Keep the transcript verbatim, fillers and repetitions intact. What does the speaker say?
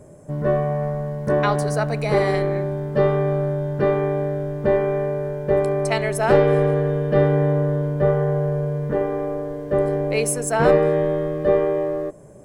Alto's up again. Tenor's up. Bass is up.